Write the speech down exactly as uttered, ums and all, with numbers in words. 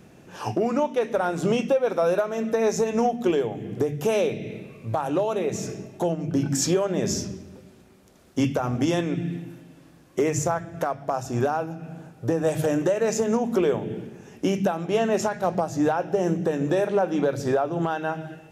Uno que transmite verdaderamente ese núcleo de ¿qué? Valores, convicciones y también esa capacidad de defender ese núcleo y también esa capacidad de entender la diversidad humana